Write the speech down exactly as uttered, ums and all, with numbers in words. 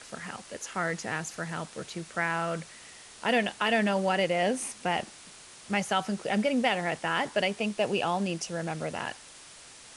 for help. It's hard to ask for help. We're too proud. I don't know. I don't know what it is, but myself included, I'm getting better at that. But I think that we all need to remember that.